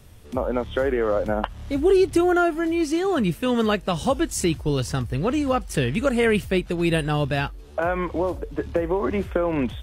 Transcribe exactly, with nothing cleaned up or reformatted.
Not in Australia right now. Yeah, what are you doing over in New Zealand? You're filming like the Hobbit sequel or something. What are you up to? Have you got hairy feet that we don't know about? Um, well, th they've already filmed